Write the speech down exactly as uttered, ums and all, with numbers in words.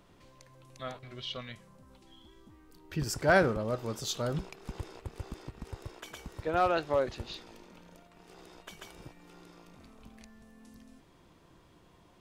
Na, du bist Johnny. Pete ist geil, oder was? Wolltest du schreiben? Genau das wollte ich.